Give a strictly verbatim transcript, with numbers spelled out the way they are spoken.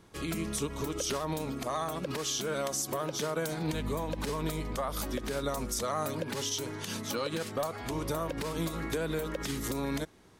ای تو کوچمون پهن باشه، از پنجره نگام کنی وقتی دلم تنگ باشه، جای بد بودم با این دل دیوونه.